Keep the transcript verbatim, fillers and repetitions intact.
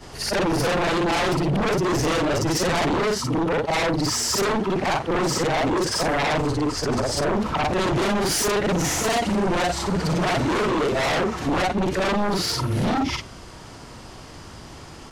Estamos usando aí mais de duas dezenas de serrarias, no total de cento e quatorze serrarias que são alvos de fiscalização. Apreendemos cerca de sete mil metros cúbicos de madeira ilegal e aplicamos vinte